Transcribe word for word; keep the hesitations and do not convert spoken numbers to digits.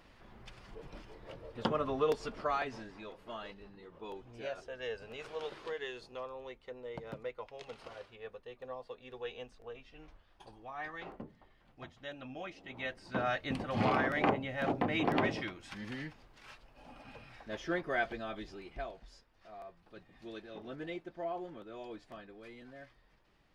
It's one of the little surprises you'll find in your boat. Yes, uh, it is. And these little critters, not only can they uh, make a home inside here, but they can also eat away insulation of wiring, which then the moisture gets uh, into the wiring and you have major issues. Mm-hmm. Now, shrink wrapping obviously helps, uh, but will it eliminate the problem, or they'll always find a way in there?